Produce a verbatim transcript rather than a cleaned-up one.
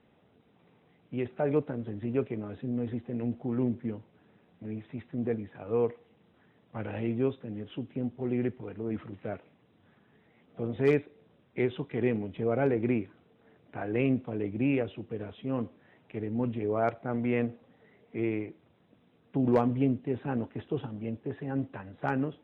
Y es algo tan sencillo que no, a veces no existe un columpio, no existe un deslizador, para ellos tener su tiempo libre y poderlo disfrutar. Entonces, eso queremos, llevar alegría, talento, alegría, superación. Queremos llevar también eh, puro ambiente sano, que estos ambientes sean tan sanos